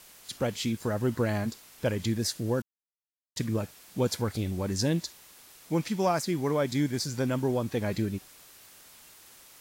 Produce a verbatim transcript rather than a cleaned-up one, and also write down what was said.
spreadsheet for every brand that I do this for to be like, what's working and what isn't. When people ask me, what do I do? This is the number one thing I do.